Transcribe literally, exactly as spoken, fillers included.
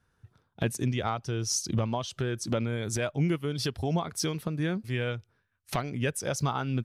als Indie-Artist, über Moshpits, über eine sehr ungewöhnliche Promo-Aktion von dir. Wir fangen jetzt erstmal an mit